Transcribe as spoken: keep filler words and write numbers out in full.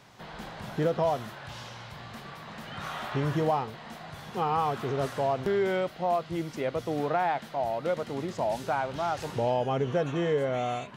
ธีรทรทิ้งที่ว่างอ้าวเจษฎากรคือพอทีมเสียประตูแรกต่อด้วยประตูที่สองกลายเป็นว่าบอลมาถึงเส้นที่